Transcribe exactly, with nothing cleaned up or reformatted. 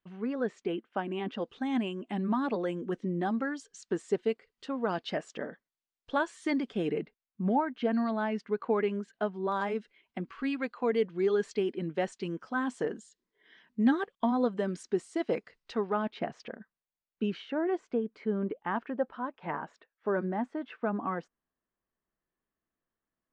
real estate financial planning and modeling with numbers specific to Rochester, plus syndicated, more generalized recordings of live and pre-recorded real estate investing classes, not all of them specific to Rochester. Be sure to stay tuned after the podcast for a message from our